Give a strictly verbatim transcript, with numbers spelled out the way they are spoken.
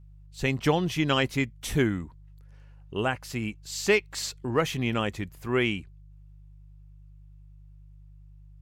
St John's United two, Laxey six, Russian United three.